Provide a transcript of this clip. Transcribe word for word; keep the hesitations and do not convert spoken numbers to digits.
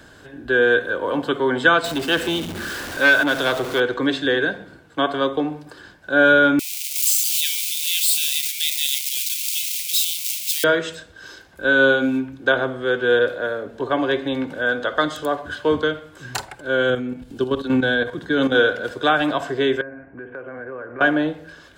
De ambtelijke organisatie, de Griffie uh, en uiteraard ook uh, de commissieleden. Van harte welkom. Uh, juist, uh, daar hebben we de uh, programmarekening en het accountsverslag besproken. Uh, er wordt een uh, goedkeurende verklaring afgegeven, dus daar zijn we heel erg blij mee.